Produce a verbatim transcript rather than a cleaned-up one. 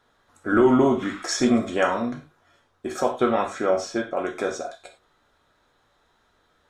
L'holo du Xinjiang est fortement influencé par le kazakh.